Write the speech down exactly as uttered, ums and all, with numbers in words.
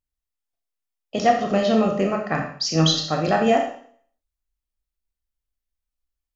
Ella bromega amb el tema que, si no s'espavila aviat...